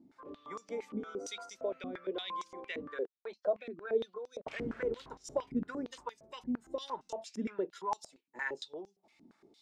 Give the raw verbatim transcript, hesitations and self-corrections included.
You give me sixty-four diamond, I give you ten dirt. Wait, come back, where are you going? Hey man, what the fuck you doing? That's my fucking farm. Stop stealing my crops, you asshole.